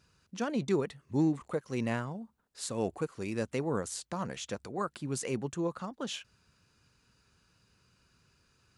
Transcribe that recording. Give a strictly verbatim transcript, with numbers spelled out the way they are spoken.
Johnny Dooit moved quickly now, so quickly that they were astonished at the work he was able to accomplish.